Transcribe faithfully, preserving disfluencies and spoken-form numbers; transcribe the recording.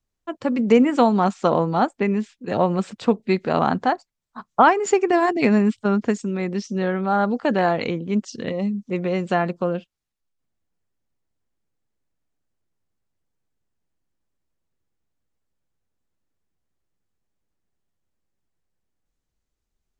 Ha, tabii deniz olmazsa olmaz. Deniz olması çok büyük bir avantaj. Aynı şekilde ben de Yunanistan'a taşınmayı düşünüyorum. Aa, bu kadar ilginç e, bir benzerlik olur.